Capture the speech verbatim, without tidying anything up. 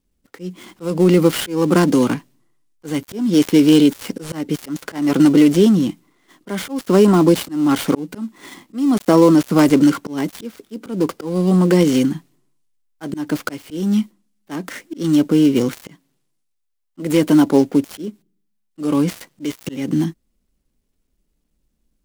выгуливавшей лабрадора. Затем, если верить записям с камер наблюдения, прошел своим обычным маршрутом мимо салона свадебных платьев и продуктового магазина. Однако в кофейне так и не появился. Где-то на полпути Гройс бесследно